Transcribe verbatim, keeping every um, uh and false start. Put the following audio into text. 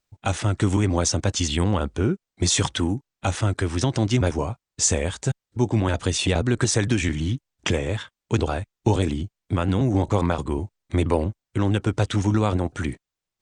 afin que vous et moi sympathisions un peu, mais surtout, afin que vous entendiez ma voix, certes, beaucoup moins appréciable que celle de Julie, Claire, Audrey, Aurélie, Manon ou encore Margot, mais bon, l'on ne peut pas tout vouloir non plus.